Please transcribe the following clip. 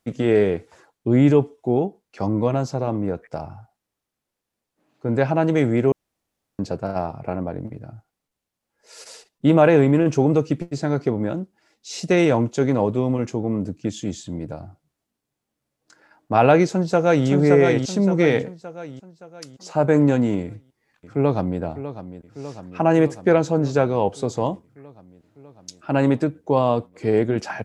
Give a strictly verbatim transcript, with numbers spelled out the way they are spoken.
이게 의롭고 경건한 사람이었다. 그런데 하나님의 위로를 받는 자다라는 말입니다. 이 말의 의미는 조금 더 깊이 생각해 보면 시대의 영적인 어두움을 조금 느낄 수 있습니다. 말라기 선지자가 이후에 침묵의 사백 년이 흘러갑니다. 하나님의 특별한 선지자가 없어서 하나님의 뜻과 계획을 잘